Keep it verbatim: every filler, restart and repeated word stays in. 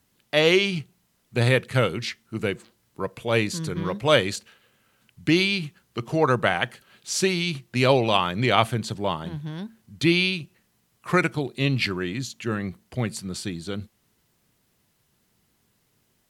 A, the head coach, who they've replaced mm-hmm. and replaced, B, the quarterback, C, the O-line, the offensive line, mm-hmm. D, critical injuries during points in the season,